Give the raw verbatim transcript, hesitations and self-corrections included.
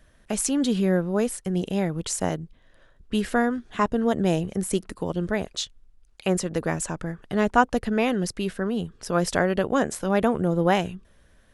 I seemed to hear a voice in the air which said, "Be firm, happen what may, and seek the golden branch," answered the grasshopper, and I thought the command must be for me, so I started at once, though I don't know the way.